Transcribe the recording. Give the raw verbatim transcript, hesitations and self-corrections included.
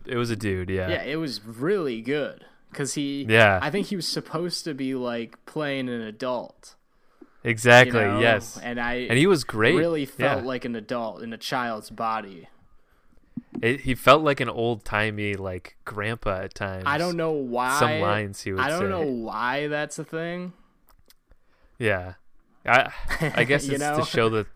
It was a dude, yeah. Yeah, it was really good. Because he, yeah. I think he was supposed to be, like, playing an adult. Exactly, you know? Yes. And I and he was great. really felt yeah. like an adult in a child's body. It, he felt like an old-timey, like, grandpa at times. I don't know why. Some lines he would say. I don't say. know why that's a thing. Yeah. I I guess it's know? to show the,